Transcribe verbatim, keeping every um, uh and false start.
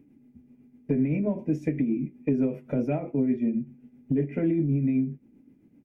The name of the city is of Kazakh origin, literally meaning